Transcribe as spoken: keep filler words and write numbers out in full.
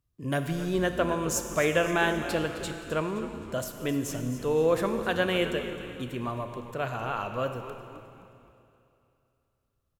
नवीनतमं स्पैडर्म्यान् चलच्चित्रं तस्मिन् सन्तोषम् अजनयत् इति मम पुत्रः अवदत्।